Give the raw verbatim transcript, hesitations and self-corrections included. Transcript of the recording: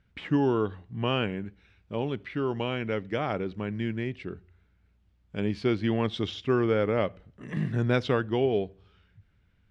pure mind. The only pure mind I've got is my new nature. And he says he wants to stir that up. And that's our goal,